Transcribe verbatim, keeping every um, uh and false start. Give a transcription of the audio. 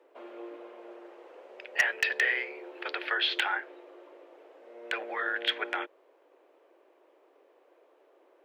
And today, for the first time, the words would not